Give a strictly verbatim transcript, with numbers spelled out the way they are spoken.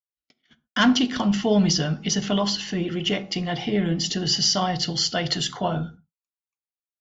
Anticonformism is a philosophy rejecting adherence to the societal status quo.